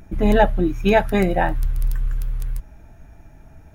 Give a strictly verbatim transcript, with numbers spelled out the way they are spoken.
Agentes de la Policía Federal.